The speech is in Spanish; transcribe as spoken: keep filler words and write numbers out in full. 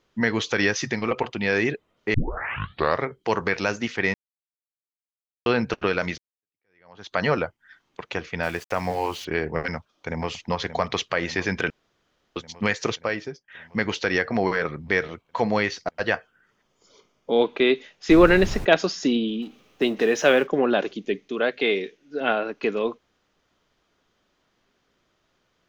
Me gustaría, si tengo la oportunidad de ir, eh, optar por ver las diferencias dentro de la misma, digamos, española, porque al final estamos, eh, bueno, tenemos no sé cuántos países entre los- nuestros países. Me gustaría como ver, ver cómo es allá. Ok, sí, bueno, en ese caso, si te interesa ver como la arquitectura que ah, quedó